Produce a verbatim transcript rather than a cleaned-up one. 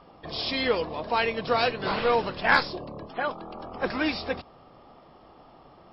Shield while fighting a dragon in the middle of a castle. Hell, at least the